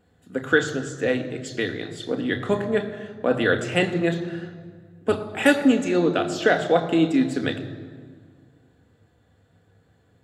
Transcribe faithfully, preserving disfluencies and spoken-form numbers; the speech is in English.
the Christmas Day experience, whether you're cooking it, whether you're attending it. But how can you deal with that stress? What can you do to make it